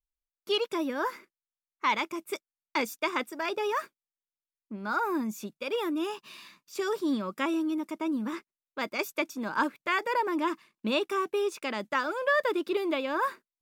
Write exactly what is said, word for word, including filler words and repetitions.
キリカよ。腹活、明日発売だよ。もう知ってるよね。商品お買い上げの方には、私たちのアフタードラマがメーカーページからダウンロードできるんだよ。